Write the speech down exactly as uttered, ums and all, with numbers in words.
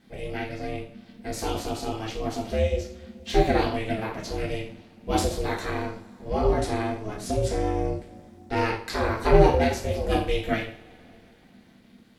Reading magazine, and so, so, so much more. So please check it out when you get an opportunity. one simpson dot com. One more time, one simpson dot com. Coming up next week, it's going to be great.